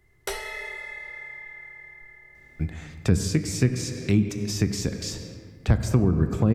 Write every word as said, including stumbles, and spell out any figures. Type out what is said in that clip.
To six six eight six six. Text the word reclaim